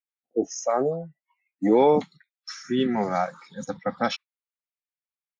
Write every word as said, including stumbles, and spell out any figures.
His son, Georg Primorac, is a professional.